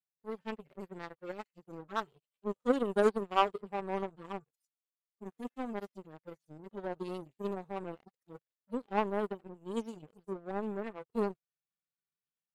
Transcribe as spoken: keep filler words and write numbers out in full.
three hundred enzymatic reactions in your body, including those involved in hormonal balance. Nutritional medicine directors and mental well-being and female hormone experts, you all know that magnesium is the one mineral to